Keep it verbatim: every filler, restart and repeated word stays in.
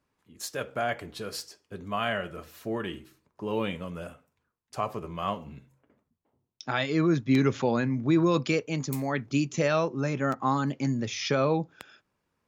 you step back and just admire the forty glowing on the top of the mountain. Uh, it was beautiful, and we will get into more detail later on in the show.